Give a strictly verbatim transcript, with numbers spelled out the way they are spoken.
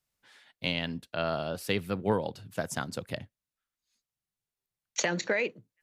and uh, save the world, if that sounds okay. Sounds great.